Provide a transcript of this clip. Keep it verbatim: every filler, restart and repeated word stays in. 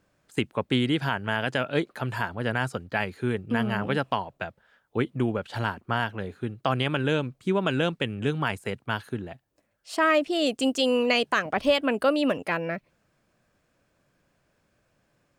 สิบกว่าปีที่ผ่านมาก็จะเอ้ยคำถามก็จะน่าสนใจขึ้นนางงามก็จะตอบแบบอุ๊ยดูแบบฉลาดมากเลยขึ้นตอนนี้มันเริ่มพี่ว่ามันเริ่มเป็นเรื่อง mindset มากขึ้นแหละใช่พี่จริงๆในต่างประเทศมันก็มีเหมือนกันนะ